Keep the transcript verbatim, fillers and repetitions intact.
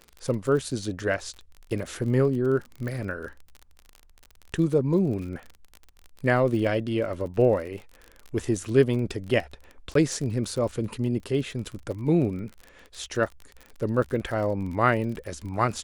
some verses addressed in a familiar manner. To the moon. Now the idea of a boy, with his living to get, placing himself in communications with the moon, struck the mercantile mind as monstrous.